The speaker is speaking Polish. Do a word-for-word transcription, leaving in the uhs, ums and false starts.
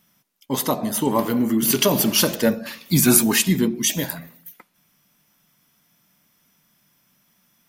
"Ostatnie słowa wymówił z syczącym szeptem i ze złośliwym uśmiechem."